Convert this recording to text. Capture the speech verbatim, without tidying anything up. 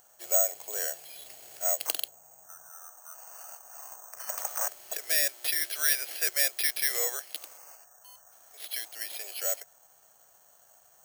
Loud and clear. Out. Hitman two three, this is Hitman two two, over. This is two three, senior traffic.